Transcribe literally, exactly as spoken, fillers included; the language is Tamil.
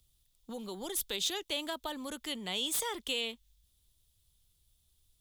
உங்க ஊர் ஸ்பெஷல் தேங்காய் பால் முறுக்கு நைஸா இருக்கே.